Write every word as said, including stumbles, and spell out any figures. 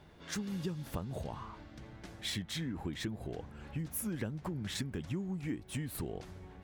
中央繁华是智慧生活与自然共生的优越居所。